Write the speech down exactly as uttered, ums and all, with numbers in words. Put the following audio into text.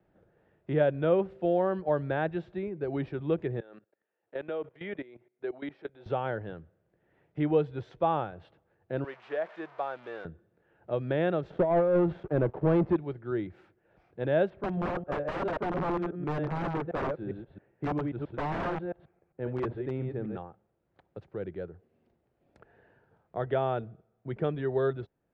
He had no form or majesty that we should look at him, and no beauty that we should desire him. He was despised and rejected by men, a man of sorrows and acquainted with grief. And as from one, as from whom men hide their faces, he was despised, and we esteemed him not. Let's pray together. Our God, we come to your word this